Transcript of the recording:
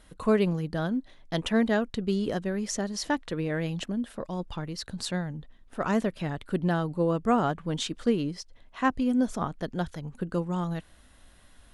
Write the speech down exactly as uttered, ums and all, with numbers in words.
accordingly done, and turned out to be a very satisfactory arrangement for all parties concerned, for either cat could now go abroad when she pleased, happy in the thought that nothing could go wrong at